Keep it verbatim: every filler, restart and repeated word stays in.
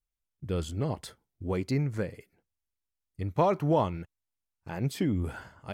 does not wait in vain. In part one and two, I